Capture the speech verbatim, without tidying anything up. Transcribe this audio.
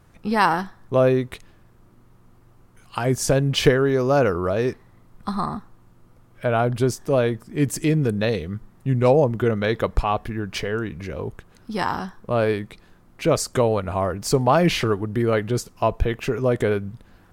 Yeah. Like, I send Cherry a letter, right? Uh-huh. And I'm just like, it's in the name. You know I'm going to make a pop your cherry joke. Yeah. Like, just going hard. So my shirt would be like just a picture, like a